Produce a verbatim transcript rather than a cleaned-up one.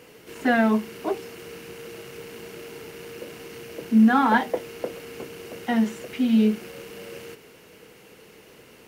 So, whoops, not S P